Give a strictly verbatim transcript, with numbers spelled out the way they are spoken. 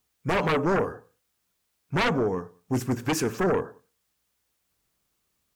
Not my war. My war was with Visser four.